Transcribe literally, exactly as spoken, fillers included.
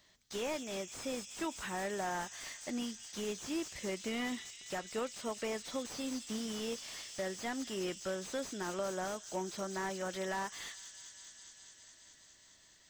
게네 체 주팔라 아니 게지 표든 갑교 속배 속신디 벨잠기 버스스 나로라 공초나 요리라